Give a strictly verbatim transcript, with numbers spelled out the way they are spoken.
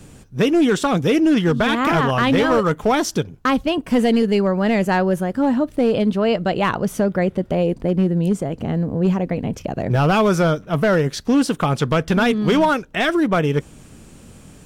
They knew your song. They knew your back yeah, catalog. I they know. were requesting. I think because I knew they were winners, I was like, oh, I hope they enjoy it. But yeah, it was so great that they, they knew the music, and we had a great night together. Now, that was a, a very exclusive concert, but tonight mm. we want everybody to